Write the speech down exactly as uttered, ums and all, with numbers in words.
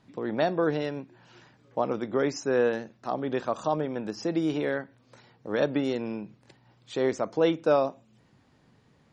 People remember him, one of the greatest uh, Talmidei Chachamim in the city here, a Rebbe in Sheres HaPleita.